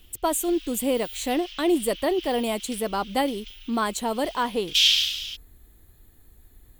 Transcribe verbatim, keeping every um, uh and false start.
पासून तुझे रक्षण आणि जतन करण्याची जबाबदारी माझ्यावर आहे.